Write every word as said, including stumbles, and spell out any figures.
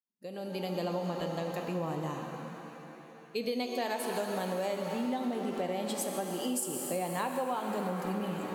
Ganon din ang dalawang matandang katiwala. Idineklara si Don Manuel bilang may diferensya sa pag-iisip kaya nagawa ang ganong krimen.